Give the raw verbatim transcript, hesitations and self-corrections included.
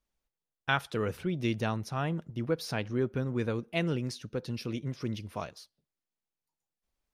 After a three-day downtime, the website reopened without any links to potentially infringing files.